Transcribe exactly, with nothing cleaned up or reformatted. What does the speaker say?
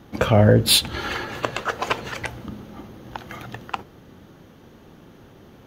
cards.